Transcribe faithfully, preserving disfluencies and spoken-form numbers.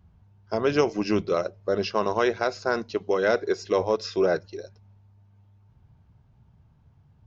همه جا وجود دارد و نشانه‌هایی هستند که باید اصلاحات صورت گیرد.